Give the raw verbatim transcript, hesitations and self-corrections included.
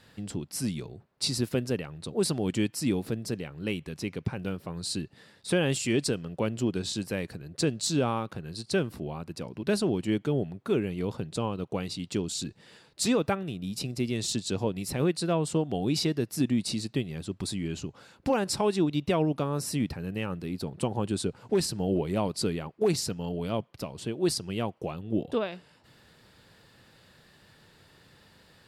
清楚自由其实分这两种。为什么我觉得自由分这两类的这个判断方式，虽然学者们关注的是在可能政治啊，可能是政府啊的角度，但是我觉得跟我们个人有很重要的关系，就是只有当你厘清这件事之后，你才会知道说某一些的自律其实对你来说不是约束，不然超级无敌掉入刚刚思雨谈的那样的一种状况，就是为什么我要这样，为什么我要早睡，为什么要管我。对，